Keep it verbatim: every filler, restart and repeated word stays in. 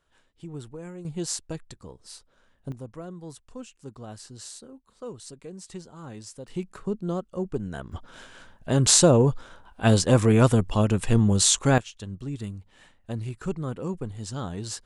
He was wearing his spectacles, and the brambles pushed the glasses so close against his eyes that he could not open them. And so, as every other part of him was scratched and bleeding, and he could not open his eyes,